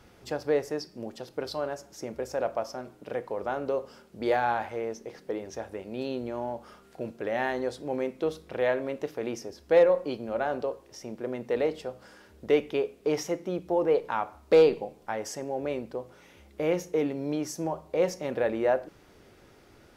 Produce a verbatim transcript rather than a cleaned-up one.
Muchas veces, muchas personas siempre se la pasan recordando viajes, experiencias de niño, cumpleaños, momentos realmente felices, pero ignorando simplemente el hecho de que ese tipo de apego a ese momento es el mismo, es en realidad